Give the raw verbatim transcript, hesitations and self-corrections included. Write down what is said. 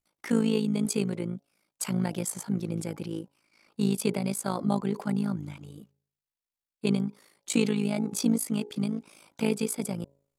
그 위에 있는 제물은 장막에서 섬기는 자들이 이 제단에서 먹을 권이 없나니 이는 죄를 위한 짐승의 피는 대제사장의